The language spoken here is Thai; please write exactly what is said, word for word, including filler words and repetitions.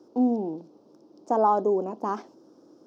อืม จะรอดูนะจ๊ะ